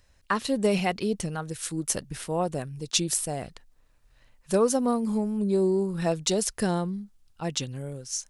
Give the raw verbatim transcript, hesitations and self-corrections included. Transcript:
After they had eaten of the food set before them, the chief said, "Those among whom you have just come are generous,